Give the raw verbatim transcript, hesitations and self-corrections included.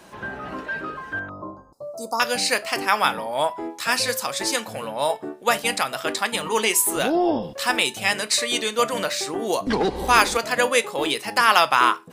第八个是泰坦腕龙，它是草食性恐龙，外形长得和长颈鹿类似。它每天能吃一吨多重的食物，话说它这胃口也太大了吧！